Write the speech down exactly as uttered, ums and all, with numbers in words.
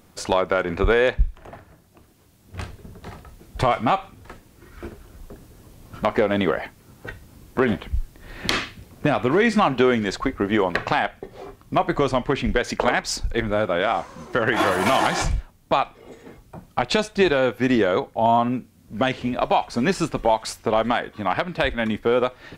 Slide that into there. Tighten up. Not going anywhere. Brilliant. Now, the reason I'm doing this quick review on the clamp, not because I'm pushing Bessey clamps, even though they are very, very nice, but I just did a video on making a box, and this is the box that I made. You know, I haven't taken any further.